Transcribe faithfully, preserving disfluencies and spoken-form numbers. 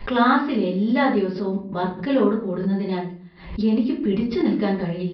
ക്ലാസ്സിൽ എല്ലാ ദിവസവും വർക്ക് ലോഡ് കൂടുന്നതിനാൽ എനിക്ക് പിടിച്ചു നിൽക്കാൻ കഴിയില്ല.